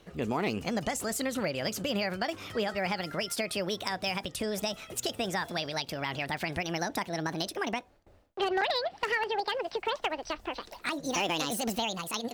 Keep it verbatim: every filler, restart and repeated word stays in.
Good morning. And the best listeners in radio. Thanks for being here, everybody. We hope you're having a great start to your week out there. Happy Tuesday. Let's kick things off the way we like to around here with our friend Brittany Merlot. Talk a little Mother Nature. Good morning, Brett. Good morning. So how was your weekend? Was it too crisp or was it just perfect? I, you know, very, very nice. It was, it was very nice. I,